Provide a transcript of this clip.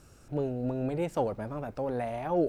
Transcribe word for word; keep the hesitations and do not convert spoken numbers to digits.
มึงมึงไม่ได้โสดมาตั้งแต่ต้นแล้ว